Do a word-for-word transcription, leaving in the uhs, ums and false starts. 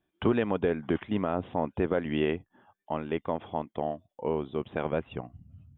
Tous les modèles de climat sont évalués en les confrontant aux observations.